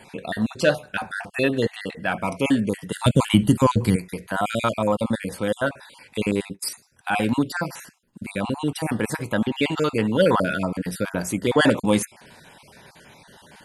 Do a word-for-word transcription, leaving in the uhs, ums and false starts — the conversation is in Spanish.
hay muchas, aparte, de, de, aparte del, del tema político que, que está ahora en Venezuela, eh, hay muchas, digamos, muchas empresas que están viniendo de nuevo a, a Venezuela. Así que, bueno, como dice,